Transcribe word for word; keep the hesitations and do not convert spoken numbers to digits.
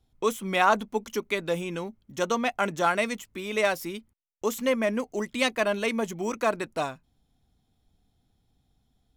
ਉਸ ਮਿਆਦ ਪੁੱਗ ਚੁੱਕੇ ਦਹੀਂ ਨੂੰ ਜਦੋਂ ਮੈਂ ਅਣਜਾਣੇ ਵਿੱਚ ਪੀ ਲਿਆ ਸੀ, ਉਸ ਨੇ ਮੈਨੂੰ ਉਲਟੀਆਂ ਕਰਨ ਲਈ ਮਜਬੂਰ ਕਰ ਦਿੱਤਾ।